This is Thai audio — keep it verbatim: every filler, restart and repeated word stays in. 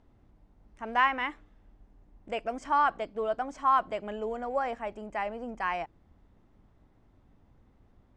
ทำได้ไหมเด็กต้องชอบเด็กดูแล้วต้องชอบเด็กมันรู้นะเว้ยใครจริงใจไม่จริงใจอ่ะ